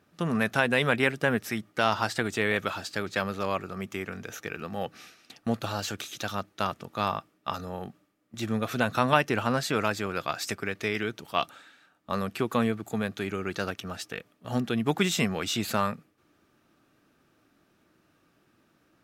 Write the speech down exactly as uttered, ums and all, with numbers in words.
とのね対談、今リアルタイムでツイッターハッシュタグ ジェイウェーブ ハッシュタグジャムザワールド見ているんですけれども、もっと話を聞きたかったとか、あの自分が普段考えている話をラジオでしてくれているとか、あの共感を呼ぶコメントいろいろいただきまして、本当に僕自身も石井さん